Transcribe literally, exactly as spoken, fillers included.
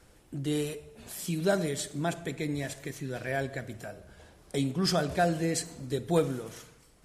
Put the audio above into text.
de ciudades más pequeñas que Ciudad Real capital, e incluso alcaldes de pueblos